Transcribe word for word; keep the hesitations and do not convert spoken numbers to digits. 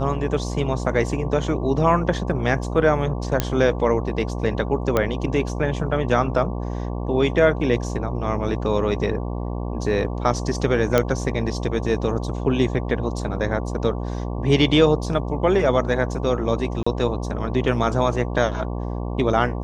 উদাহরণ দিয়ে তোর সিম সাকাইছি, কিন্তু আসলে উদাহরণটার সাথে ম্যাচ করে আমি হচ্ছে আসলে পরবর্তীতে এক্সপ্লেনটা করতে পারিনি, কিন্তু এক্সপ্লেনেশনটা আমি জানতাম, তো ওইটা আর কি লিখছিলাম। নর্মালি তোর ওই যে ফার্স্ট স্টেপের রেজাল্টটা সেকেন্ড স্টেপে যে তোর হচ্ছে ফুললি ইফেক্টেড হচ্ছে না, দেখা যাচ্ছে তোর ভিডিডিও হচ্ছে না প্রপারলি, আবার দেখা যাচ্ছে তোর লজিক লোতেও হচ্ছে না, মানে দুইটার মাঝামাঝি একটা কি বলে